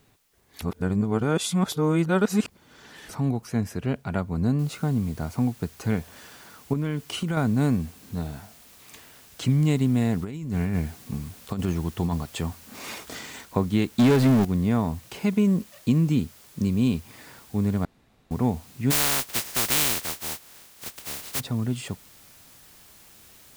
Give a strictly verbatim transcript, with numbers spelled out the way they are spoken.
선곡 센스를 알아보는 시간입니다. 선곡 배틀. 오늘 키라는 네, 김예림의 레인을 음, 던져주고 도망갔죠. 거기에 이어진 곡은요, 케빈 인디 님이 오늘의 마지막으로 유나 뱃소리라고 신청을 해주셨고,